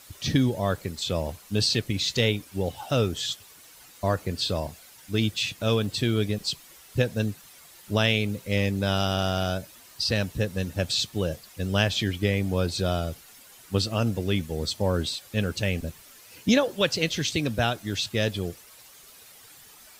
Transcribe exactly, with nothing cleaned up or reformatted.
to Arkansas. Mississippi State will host Arkansas. Leach oh and two against Pittman. Lane and uh, Sam Pittman have split, and last year's game was uh, was unbelievable as far as entertainment. You know what's interesting about your schedule?